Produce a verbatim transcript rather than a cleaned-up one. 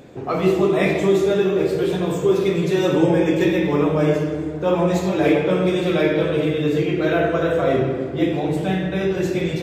अब इसको नेक्स्ट जो इसका जो एक्सप्रेशन है उसको इसके नीचे रो में लिखेंगे कॉलम वाइज, तब हम इसमें लाइक टर्म के नीचे लाइक टर्म लिखेंगे। जैसे कि पहला नंबर है फाइव, ये कांस्टेंट है तो इसके नीचे